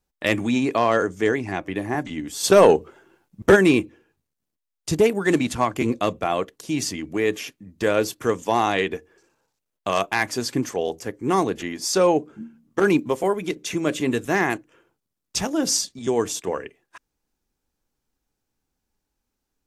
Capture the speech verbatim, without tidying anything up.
And we are very happy to have you. So, Bernie, today we're going to be talking about Kisi, which does provide uh, access control technology. So, Bernie, before we get too much into that, tell us your story.